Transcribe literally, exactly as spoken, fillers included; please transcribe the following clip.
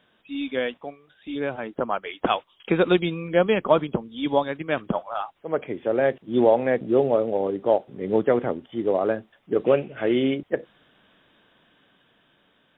嘅公司咧係皺埋眉頭。其實裏邊有咩改變同以往有啲咩唔同啊？咁啊，其實咧以往咧，如果我喺外國嚟澳洲投資嘅話咧，若果喺一